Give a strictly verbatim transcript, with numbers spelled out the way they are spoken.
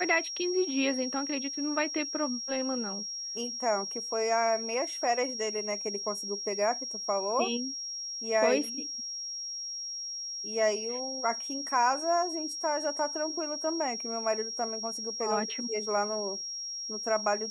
verdade, quinze dias, então acredito que não vai ter problema, não. Então, que foi a meias férias dele, né, que ele conseguiu pegar, que tu falou. Sim, E foi aí, sim. e aí o, aqui em casa a gente tá, já tá tranquilo também, que meu marido também conseguiu pegar uns Ótimo. dias lá no, no trabalho